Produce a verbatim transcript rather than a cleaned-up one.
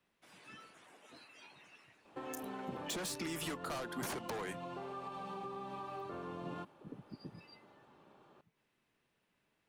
Just leave your card with the boy.